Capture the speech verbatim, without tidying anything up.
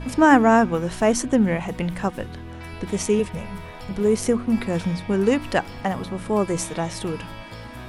Since my arrival, the face of the mirror had been covered, but this evening the blue silken curtains were looped up, and it was before this that I stood.